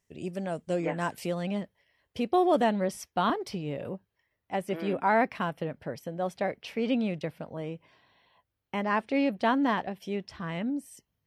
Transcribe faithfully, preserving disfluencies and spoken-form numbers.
even though, though you're yes. not feeling it, people will then respond to you as if mm. you are a confident person. They'll start treating you differently. And after you've done that a few times,